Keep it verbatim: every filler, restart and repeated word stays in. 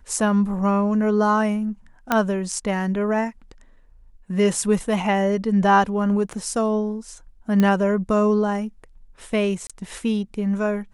some prone or lying, others stand erect, this with the head and that one with the soles, another bow-like, face to feet invert.